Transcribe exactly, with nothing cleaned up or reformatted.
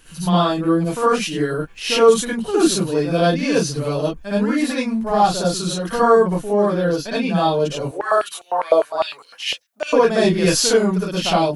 mind during the first year shows conclusively that ideas develop and reasoning processes occur before there is any knowledge of words or of language, though it may be assumed that the child